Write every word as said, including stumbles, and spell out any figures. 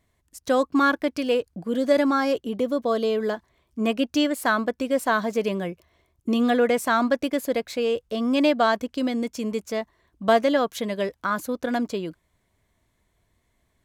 Stock മാർക്കറ്റിലെ ഗുരുതരമായ ഇടിവ് പോലെയുള്ള നെഗറ്റീവ് സാമ്പത്തിക സാഹചര്യങ്ങൾ നിങ്ങളുടെ സാമ്പത്തിക സുരക്ഷയെ എങ്ങനെ ബാധിക്കുമെന്ന് ചിന്തിച്ച് ബദൽ ഓപ്ഷനുകൾ ആസൂത്രണം ചെയ്യുക.